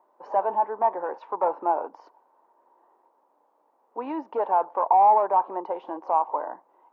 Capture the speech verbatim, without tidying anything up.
seven hundred megahertz for both modes. We use GitHub for all our documentation and software.